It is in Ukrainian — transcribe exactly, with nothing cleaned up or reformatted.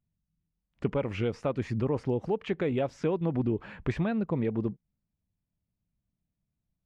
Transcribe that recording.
Тепер вже в статусі дорослого хлопчика я все одно буду письменником, я буду